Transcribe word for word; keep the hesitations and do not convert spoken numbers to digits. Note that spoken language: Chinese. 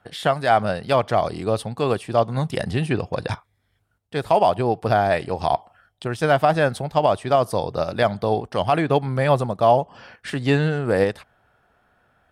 商家们要找一个从各个渠道都能点进去的货架，这个淘宝就不太友好。就是现在发现从淘宝渠道走的量都转化率都没有这么高，是因为